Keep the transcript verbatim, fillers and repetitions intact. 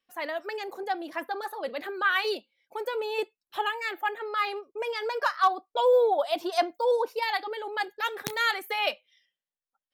ใส่แล้วไม่งั้นคุณจะมี customer service ไว้ทำไมคุณจะมีพนักงานฟอนต์ทำไมไม่งั้นแม่งก็เอาตู้ เอ ที เอ็ม ตู้เหี้ยอะไรก็ไม่รู้มันตั้งข้างหน้าเลยสิ